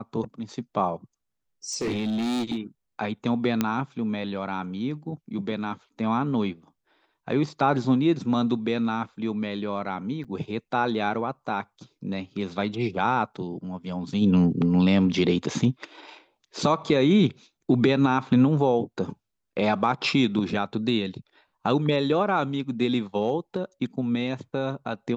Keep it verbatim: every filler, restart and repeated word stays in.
ator principal. Sei. Ele. Aí tem o Ben Affleck, o melhor amigo, e o Ben Affleck tem uma noiva. Aí os Estados Unidos mandam o Ben Affleck e o melhor amigo retalhar o ataque, né? Eles vão de jato, um aviãozinho, não, não lembro direito assim. Só que aí o Ben Affleck não volta, é abatido o jato dele. Aí o melhor amigo dele volta e começa a ter